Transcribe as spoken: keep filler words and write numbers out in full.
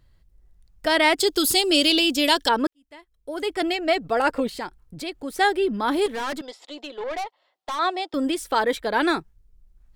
घरै च तुसें मेरे लेई जेह्ड़ा कम्म कीता ऐ ओह्दे कन्नै में बड़ा खुश आं। जे कुसै गी माहिर राजमिस्त्री दी लोड़ ऐ, तां में तुं'दी सफारश करा ना आं।